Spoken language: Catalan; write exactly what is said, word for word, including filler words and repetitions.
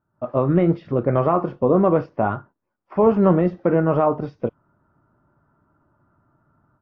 almenys la que nosaltres podem abastar, fos només per a nosaltres tres.